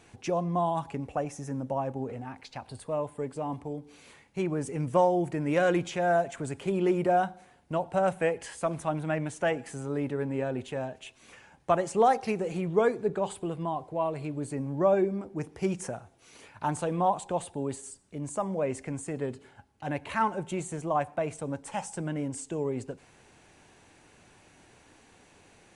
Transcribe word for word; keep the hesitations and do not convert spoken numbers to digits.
John Mark in places in the Bible, in Acts chapter twelve, for example. He was involved in the early church, was a key leader, not perfect, sometimes made mistakes as a leader in the early church. But it's likely that he wrote the Gospel of Mark while he was in Rome with Peter. And so Mark's Gospel is in some ways considered an account of Jesus' life based on the testimony and stories that